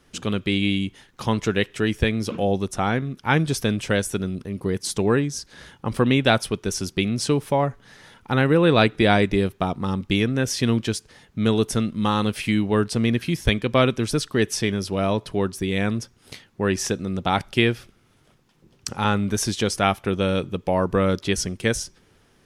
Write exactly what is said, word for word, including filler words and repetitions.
there's going to be contradictory things all the time. I'm just interested in, in great stories. And for me, that's what this has been so far. And I really like the idea of Batman being this, you know, just militant man of few words. I mean, if you think about it, there's this great scene as well towards the end where he's sitting in the Batcave. And this is just after the, the Barbara Jason kiss.